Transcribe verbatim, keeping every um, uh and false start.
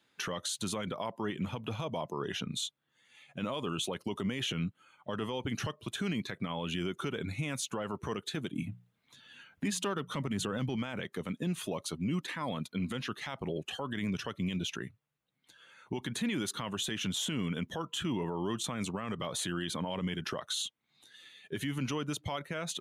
trucks designed to operate in hub-to-hub operations. And others, like Locomation, are developing truck platooning technology that could enhance driver productivity. These startup companies are emblematic of an influx of new talent and venture capital targeting the trucking industry. We'll continue this conversation soon in part two of our Road Signs Roundabout series on automated trucks. If you've enjoyed this podcast,